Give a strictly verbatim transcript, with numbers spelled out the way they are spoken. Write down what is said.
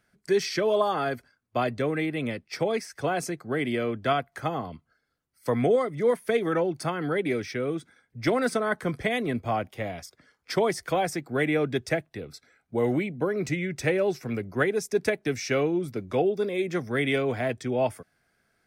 this show alive by donating at choice classic radio dot com. For more of your favorite old-time radio shows, join us on our companion podcast, Choice Classic Radio Detectives, where we bring to you tales from the greatest detective shows the golden age of radio had to offer.